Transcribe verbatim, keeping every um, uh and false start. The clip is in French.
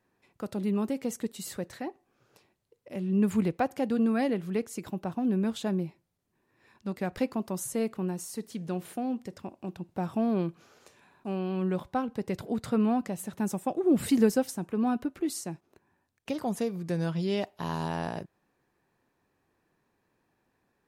Quand on lui demandait « Qu'est-ce que tu souhaiterais ?», elle ne voulait pas de cadeau de Noël, elle voulait que ses grands-parents ne meurent jamais. Donc après, quand on sait qu'on a ce type d'enfant, peut-être en, en tant que parent, on, on leur parle peut-être autrement qu'à certains enfants, ou on philosophe simplement un peu plus. Quel conseil vous donneriez à